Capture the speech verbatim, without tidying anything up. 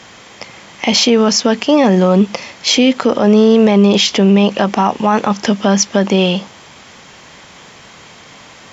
As she was working alone, she could only manage to make about one octopus per day.